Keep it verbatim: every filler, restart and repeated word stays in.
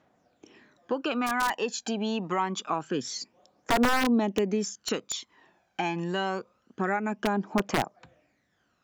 Bukit Merah H D B Branch Office, Tamil Methodist Church, and Le Peranakan Hotel.